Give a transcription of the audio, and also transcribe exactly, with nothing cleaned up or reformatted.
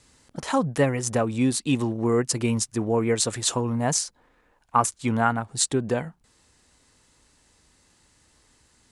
"But how darest thou use evil words against the warriors of His Holiness?" asked Eunana, who stood there.